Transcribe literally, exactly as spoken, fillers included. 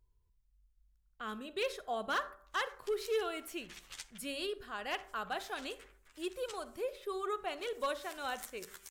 আমি বেশ অবাক আর খুশি হয়েছি যে এই ভাড়ার আবাসনে ইতিমধ্যে সৌর প্যানেল বসানো আছে।